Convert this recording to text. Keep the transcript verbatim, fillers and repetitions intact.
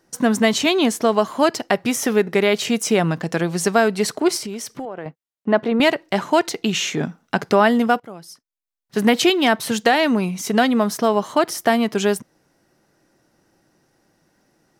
В собственном значении слово hot описывает горячие темы, которые вызывают дискуссии и споры. Например, a hot issue – актуальный вопрос. В значении обсуждаемый синонимом слова hot станет уже